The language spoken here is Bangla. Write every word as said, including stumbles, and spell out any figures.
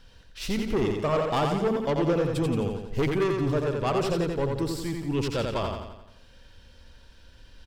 শিল্পে তাঁর আজীবন অবদানের জন্য হেগড়ে দুহাজার বারো সালে পদ্মশ্রী পুরস্কার পান।